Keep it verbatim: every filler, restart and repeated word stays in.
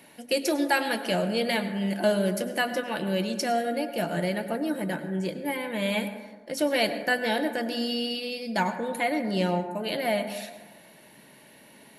Cái trung tâm mà kiểu như là ở trung tâm cho mọi người đi chơi luôn đấy, kiểu ở đấy nó có nhiều hoạt động diễn ra mà. Nói chung là tao nhớ là tao đi đó cũng khá là nhiều, có nghĩa là